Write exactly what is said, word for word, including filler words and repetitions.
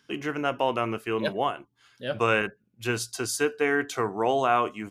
driven that ball down the field yep. and won. Yep. But just to sit there, to roll out, you've